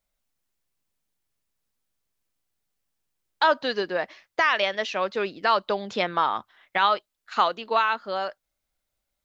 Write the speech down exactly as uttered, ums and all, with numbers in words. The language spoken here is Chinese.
哦，对对对，大连的时候就是一到冬天嘛，然后烤地瓜和